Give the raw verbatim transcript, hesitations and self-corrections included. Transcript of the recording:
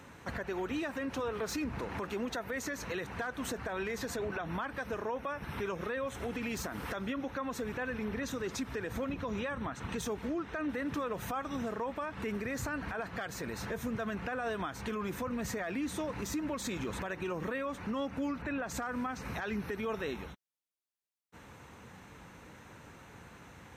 las categorías dentro del recinto, porque muchas veces el estatus se establece según las marcas de ropa que los reos utilizan. También buscamos evitar el ingreso de chips telefónicos y armas que se ocultan dentro de los fardos de ropa que ingresan a las cárceles. Es fundamental además que el uniforme sea liso y sin bolsillos para que los reos no oculten las armas al interior de ellos.